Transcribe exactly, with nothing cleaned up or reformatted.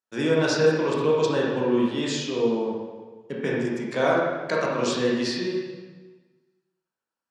Δύο, ένας εύκολος τρόπος να υπολογίσω επενδυτικά κατά προσέγγιση